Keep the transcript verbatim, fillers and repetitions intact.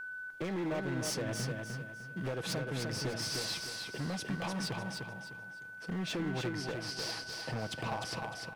Amory Lovins said that if something exists, it must be possible. So let me show you what exists and what's possible.